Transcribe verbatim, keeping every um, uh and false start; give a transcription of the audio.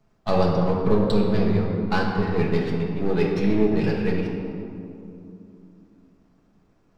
Abandonó pronto el medio antes del definitivo declive de la revista.